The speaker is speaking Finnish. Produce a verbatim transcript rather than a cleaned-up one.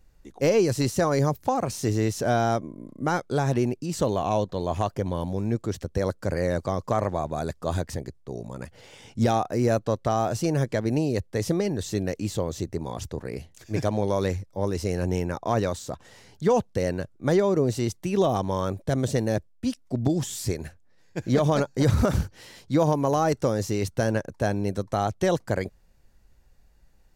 Ei, ja siis se on ihan farssi. Siis, ää, mä lähdin isolla autolla hakemaan mun nykyistä telkkaria, joka on karvaavaille kahdeksankymmentä-tuumainen. Ja, ja tota, siinähän kävi niin, ettei se mennyt sinne isoon Citymaasturiin, mikä mulla oli, oli siinä niin ajossa. Joten mä jouduin siis tilaamaan tämmöisen pikkubussin, johon, johon, johon mä laitoin siis tämän, tämän niin tota, telkkarin